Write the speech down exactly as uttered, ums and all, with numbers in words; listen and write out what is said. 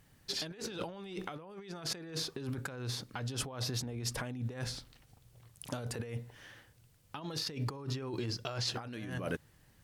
And this is only the only reason I say this is because I just watched this nigga's Tiny Desk uh, today. I'm gonna say Gojo is Usher. I knew you about it.